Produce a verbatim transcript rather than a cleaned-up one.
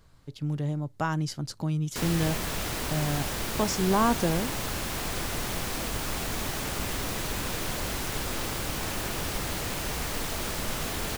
werd je moeder helemaal panisch, want ze kon je niet vinden. Uh, pas later...